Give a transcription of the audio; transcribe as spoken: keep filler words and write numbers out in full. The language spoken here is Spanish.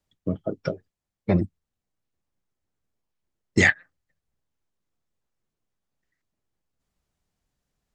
Perfecto. Bien, ya.